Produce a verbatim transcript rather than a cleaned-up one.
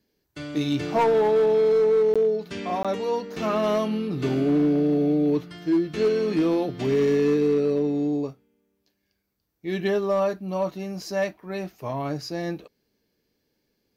Behold, I will come, Lord, to do your will. You delight not in sacrifice, and